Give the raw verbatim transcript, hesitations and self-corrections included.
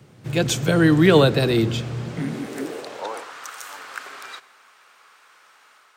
It gets very real at that age.